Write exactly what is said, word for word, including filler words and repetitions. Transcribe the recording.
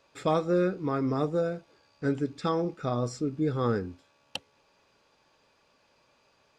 father, my mother, and the town castle behind.